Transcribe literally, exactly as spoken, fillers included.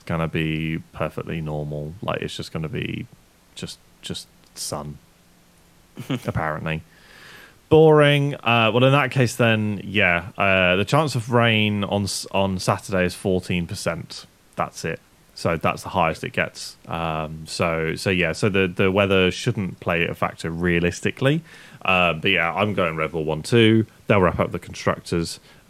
gonna be perfectly normal. Like it's just gonna be just just sun, apparently. Boring. Uh, well, in that case, then yeah, uh, the chance of rain on on Saturday is fourteen percent. That's it. So that's the highest it gets. Um, so so yeah, so the the weather shouldn't play a factor realistically. Uh, but yeah, I'm going Red Bull one two. They'll wrap up the constructors.